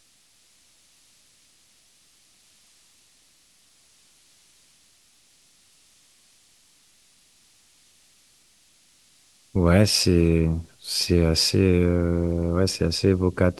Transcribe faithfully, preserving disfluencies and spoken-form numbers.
Ouais, c'est c'est assez euh, ouais, c'est assez évocateur